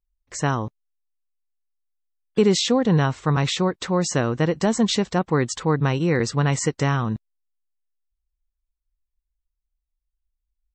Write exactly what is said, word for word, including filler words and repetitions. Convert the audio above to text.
X L. It is short enough for my short torso that it doesn't shift upwards toward my ears when I sit down.